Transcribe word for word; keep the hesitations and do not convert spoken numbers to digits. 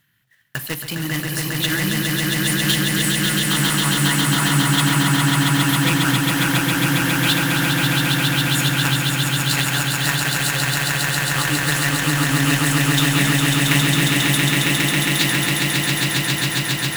A fifteen minute journey on our online I'll be presenting on the next